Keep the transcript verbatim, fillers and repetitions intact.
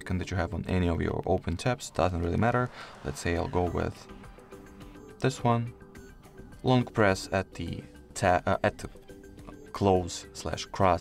that you have on any of your open tabs, doesn't really matter. Let's say I'll go with this one. Long press at the tab uh, at the close slash cross